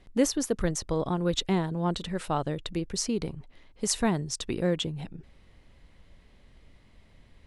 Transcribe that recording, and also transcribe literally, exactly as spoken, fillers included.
This was the principle on which Anne wanted her father to be proceeding, his friends to be urging him.